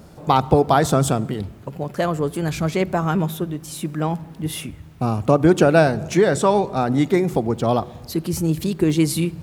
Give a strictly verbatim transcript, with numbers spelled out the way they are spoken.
白布擺上上邊。Au contraire, aujourd'hui, on a changé par un morceau de tissu blanc dessus. 啊，代表着咧，主耶穌啊已經復活咗啦。Ce qui signifie que Jésus